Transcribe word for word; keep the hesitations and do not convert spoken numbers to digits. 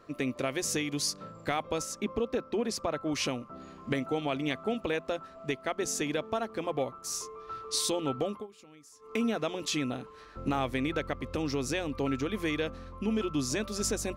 Tem travesseiros, capas e protetores para colchão, bem como a linha completa de cabeceira para cama box. Sono Bom Colchões, em Adamantina, na Avenida Capitão José Antônio de Oliveira, número duzentos e sessenta.